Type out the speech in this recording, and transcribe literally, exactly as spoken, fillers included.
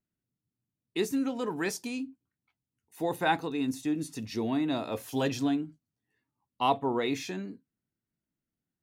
isn't it a little risky for faculty and students to join a, a fledgling operation